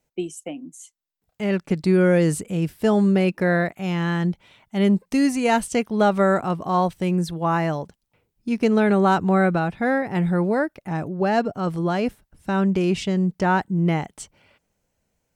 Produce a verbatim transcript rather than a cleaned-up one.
these things. El Kaddour is a filmmaker and an enthusiastic lover of all things wild. You can learn a lot more about her and her work at web of life foundation dot net.